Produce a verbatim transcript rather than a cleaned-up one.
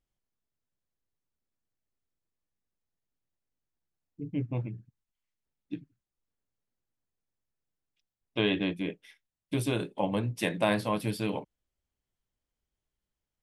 对对对，就是我们简单说，就是我